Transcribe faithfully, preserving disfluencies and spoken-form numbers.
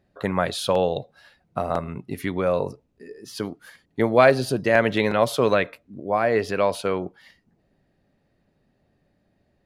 in my soul, um, if you will. So, you know, why is it so damaging? And also, like, why is it also